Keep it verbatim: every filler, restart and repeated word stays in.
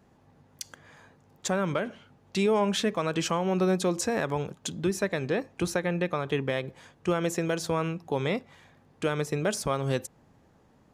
ছয় নম্বর, টিও অংশে কণাটি সমমন্দনে চলছে এবং দুই সেকেন্ডে টু সেকেন্ডে কণাটির bag two M S inverse one কমে two M S inverse one হয়েছে।